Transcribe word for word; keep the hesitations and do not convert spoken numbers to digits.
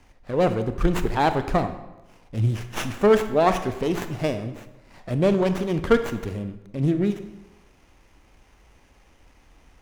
However, the prince would have her come, and he, she first washed her face and hands, and then went in and curtsied to him, and he re-